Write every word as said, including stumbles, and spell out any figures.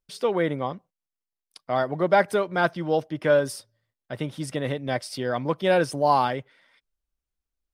still waiting on. All right, we'll go back to Matthew Wolff because I think he's going to hit next here. I'm looking at his lie.